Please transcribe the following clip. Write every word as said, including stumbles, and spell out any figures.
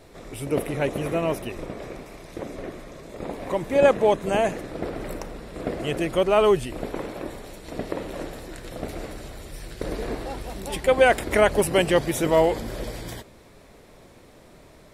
Żydówki Hajki Zdanowskiej. Kąpiele błotne nie tylko dla ludzi. Ciekawe, jak Krakus będzie opisywał